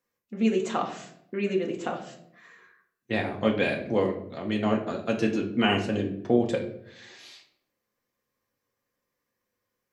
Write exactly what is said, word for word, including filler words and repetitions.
really tough, really, really tough. Yeah, I bet. Well, I mean, I, I did the marathon in Porto.